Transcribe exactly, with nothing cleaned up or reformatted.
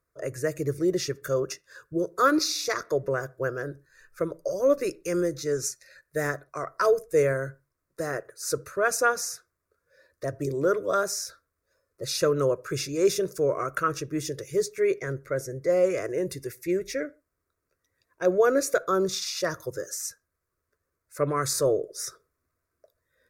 executive leadership coach, will unshackle Black women from all of the images that are out there that suppress us, that belittle us, that show no appreciation for our contribution to history and present day and into the future. I want us to unshackle this from our souls.